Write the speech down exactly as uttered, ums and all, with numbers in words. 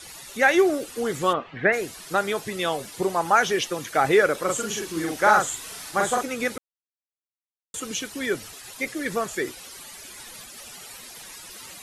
E aí o, o Ivan vem, na minha opinião, por uma má gestão de carreira, para substituir o Cássio, mas só que ninguém foi substituído. O que, que o Ivan fez?